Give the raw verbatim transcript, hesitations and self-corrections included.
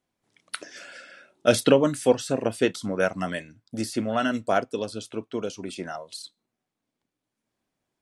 Es troben força refets modernament, dissimulant en part les estructures originals.